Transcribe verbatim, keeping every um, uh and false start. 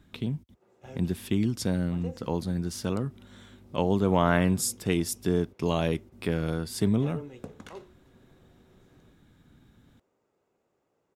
working in the fields and also in the cellar. All the wines tasted like uh, similar.